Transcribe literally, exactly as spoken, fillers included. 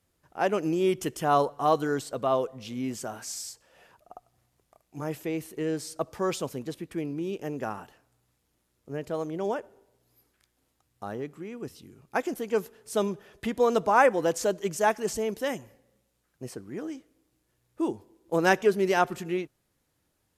I don't need to tell others about Jesus. My faith is a personal thing, just between me and God. And I tell them, you know what? I agree with you. I can think of some people in the Bible that said exactly the same thing. And they said, really? Who? Well, and that gives me the opportunity